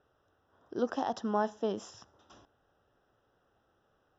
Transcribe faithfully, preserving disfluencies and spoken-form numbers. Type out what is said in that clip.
Look at my face.